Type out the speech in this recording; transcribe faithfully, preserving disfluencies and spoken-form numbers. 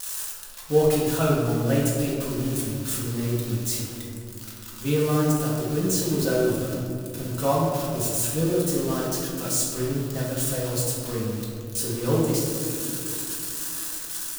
Walking home on late April evening from an A D T, realised that the winter was over, and gone was the thrill of delight that spring never fails to bring to the oldest